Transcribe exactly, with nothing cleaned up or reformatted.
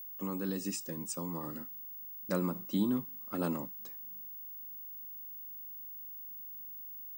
dell'esistenza umana, dal mattino alla notte.